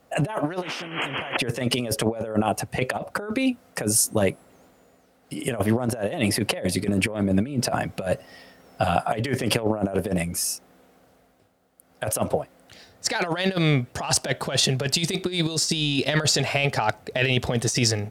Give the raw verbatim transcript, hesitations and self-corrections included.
that really shouldn't impact your thinking as to whether or not to pick up Kirby, because, like, you know, if he runs out of innings, who cares? You can enjoy him in the meantime. But uh, I do think he'll run out of innings at some point. Scott, a random prospect question, but do you think we will see Emerson Hancock at any point this season?